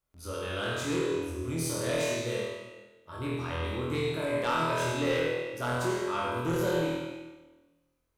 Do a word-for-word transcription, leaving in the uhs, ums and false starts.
जनेलांचेर अजुनूय सडे आशिल्ले आनी भायले वटेन कांय डाग आशिल्ले जांचेर आडनदर जाल्ली.